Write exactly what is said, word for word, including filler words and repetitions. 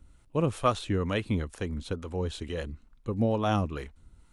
"What a fuss you are making of things," said the voice again, but more loudly.